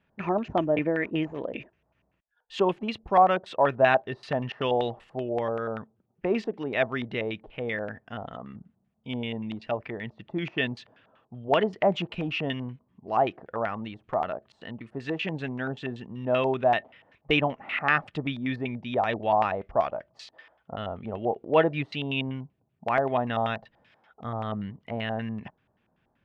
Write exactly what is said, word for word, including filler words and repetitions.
harm somebody very easily. So if these products are that essential for basically everyday care um, in these healthcare institutions, what is education like around these products? And do physicians and nurses know that they don't have to be using D I Y products? Um, you know, what what have you seen? Why or why not? Um, and